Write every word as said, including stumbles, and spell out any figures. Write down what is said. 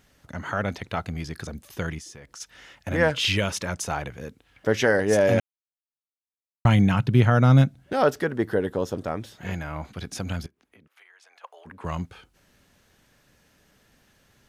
I'm hard on TikTok and music because I'm thirty-six and yeah. I'm just outside of it. For sure, yeah. yeah. Trying not to be hard on it. No, it's good to be critical sometimes. I know, but it sometimes it, it veers into old grump.